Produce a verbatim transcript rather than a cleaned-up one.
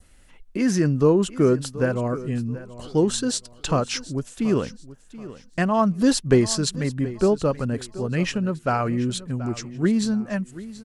is in those goods that are in closest touch with feeling, and on this basis may be built up an explanation of values in which reason and